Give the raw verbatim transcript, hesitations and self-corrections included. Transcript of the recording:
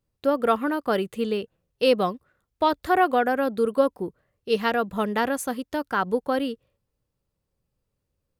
ଦାୟିତ୍ୱ ଗ୍ରହଣ କରିଥିଲେ ଏବଂ ପଥରଗଡ଼ର ଦୁର୍ଗକୁ ଏହାର ଭଣ୍ଡାର ସହିତ କାବୁ କରି